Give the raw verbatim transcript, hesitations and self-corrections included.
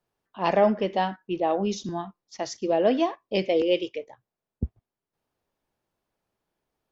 Arraunketa, piraguismoa, saskibaloia eta igeriketa.